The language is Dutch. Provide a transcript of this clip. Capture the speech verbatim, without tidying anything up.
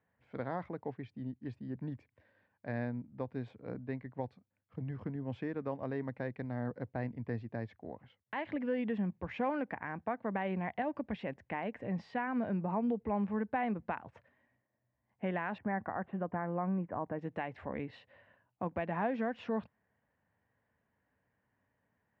verdraaglijk of is die, is die het niet? En dat is uh, denk ik wat genu- genuanceerder dan alleen maar kijken naar uh, pijnintensiteitsscores. Eigenlijk wil je dus een persoonlijke aanpak waarbij je naar elke patiënt kijkt en samen een behandelplan voor de pijn bepaalt. Helaas merken artsen dat daar lang niet altijd de tijd voor is. Ook bij de huisarts zorgt